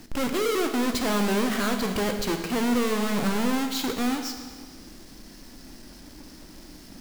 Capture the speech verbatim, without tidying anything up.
Can any of you tell me how to get to Kendall, Long Island? She asked.